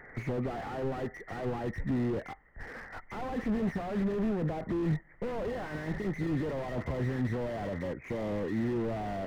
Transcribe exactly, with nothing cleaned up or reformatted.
So that I like, I like the, I like to be in charge, maybe, would that be? Well, yeah, and I think you get a lot of pleasure and joy out of it, so you, uh,